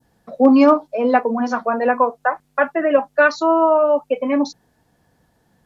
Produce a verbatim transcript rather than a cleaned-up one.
junio en la comuna de San Juan de la Costa. Parte de los casos que tenemos